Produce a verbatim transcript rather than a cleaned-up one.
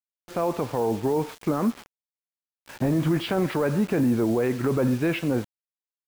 out of our growth slump, and it will change radically the way globalization has